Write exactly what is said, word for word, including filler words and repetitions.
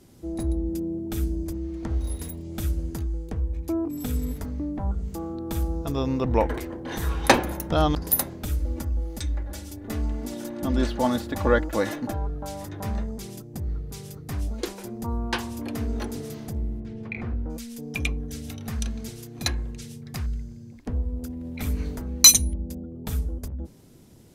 And then the block. Then, and this one is the correct way.